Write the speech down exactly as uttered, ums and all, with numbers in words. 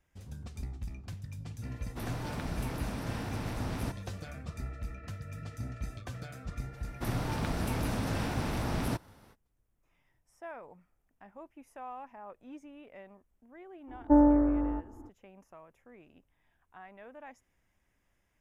So, I hope you saw how easy and really not scary it is to chainsaw a tree. I know that I